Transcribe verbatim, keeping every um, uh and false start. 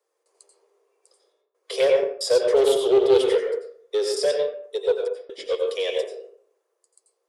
Canton Central School District is centered in the village of Canton.